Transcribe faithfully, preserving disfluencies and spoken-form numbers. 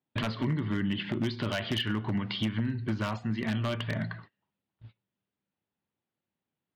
Etwas ungewöhnlich für österreichische Lokomotiven besaßen sie ein Läutwerk.